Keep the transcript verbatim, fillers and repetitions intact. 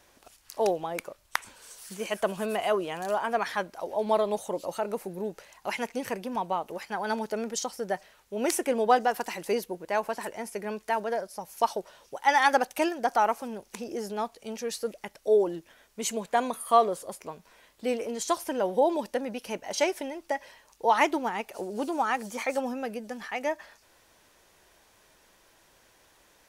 اوه ماي جاد، دي حته مهمه قوي. يعني لو انا مع حد او اول مره نخرج او خارجه في جروب او احنا اتنين خارجين مع بعض واحنا وانا مهتمه بالشخص ده ومسك الموبايل بقى فتح الفيسبوك بتاعه وفتح الانستجرام بتاعه وبدا يتصفحه وانا قاعده بتكلم، ده تعرفوا انه he is not interested at all، مش مهتم خالص اصلا. ليه؟ لان الشخص لو هو مهتم بيك هيبقى شايف ان انت قعاده معاك او وجوده معاك دي حاجه مهمه جدا، حاجه